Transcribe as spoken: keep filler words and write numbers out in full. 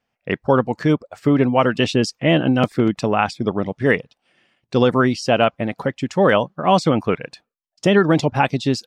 a portable coop, food and water dishes, and enough food to last through the rental period. Delivery, setup, and a quick tutorial are also included. Standard rental packages